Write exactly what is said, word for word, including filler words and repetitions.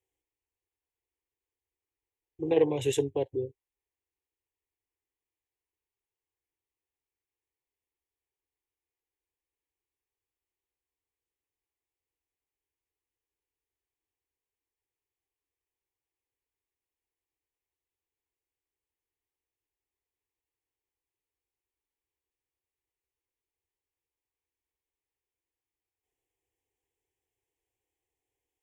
Benar, masih sempat dia.